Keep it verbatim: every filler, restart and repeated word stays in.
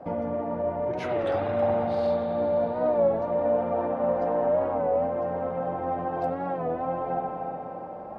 which will come upon us.